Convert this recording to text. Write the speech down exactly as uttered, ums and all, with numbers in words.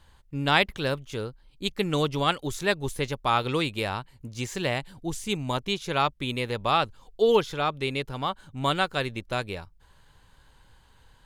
Nightclub च इक नौजोआन उसलै गुस्से च पागल होई गेआ जिसलै उस्सी मती शराब पीने दे बाद होर शराब देने थमां म'ना करी दित्ता गेआ।